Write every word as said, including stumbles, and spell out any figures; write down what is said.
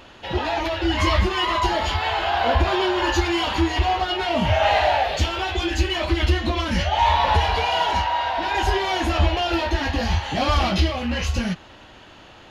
Next time.